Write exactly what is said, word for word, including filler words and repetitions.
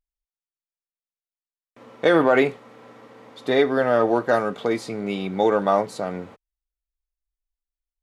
Hey everybody, today we're going to work on replacing the motor mounts on